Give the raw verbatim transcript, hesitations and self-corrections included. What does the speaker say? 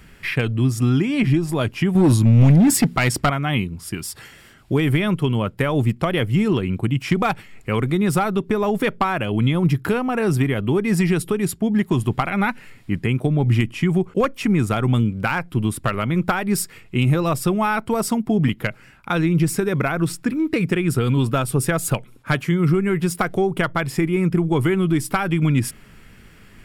dos legislativos municipais paranaenses. O evento no Hotel Vitória Villa, em Curitiba, é organizado pela UVEPAR, União de Câmaras, Vereadores e Gestores Públicos do Paraná, e tem como objetivo otimizar o mandato dos parlamentares em relação à atuação pública, além de celebrar os trinta e três anos da associação. Ratinho Júnior destacou que a parceria entre o governo do estado e município